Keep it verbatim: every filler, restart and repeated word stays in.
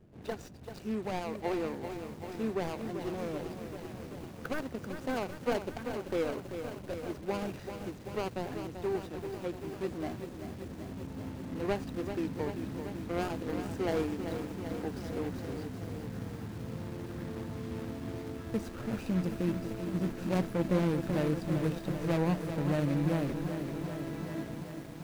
just too well oiled, too well engineered. Quatercus himself fled the battlefield, but his wife, his brother and his daughter were taken prisoner. And the rest of his people were either enslaved or slaughtered. This crushing defeat was a dreadful blow for those who wished to throw off the Roman yoke.